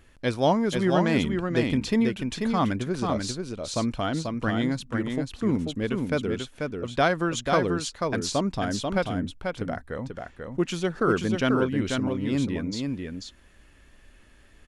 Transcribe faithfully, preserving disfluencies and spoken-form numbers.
As long as, as, we, long remained, as we remained, they continued, they continued to, come and to, visit, come us, and to visit us, sometimes, sometimes bringing us beautiful, beautiful plumes made of feathers, made of, feathers of divers, of divers colors, and sometimes, and sometimes petum, tobacco, tobacco, which is a herb in general use among the Indians.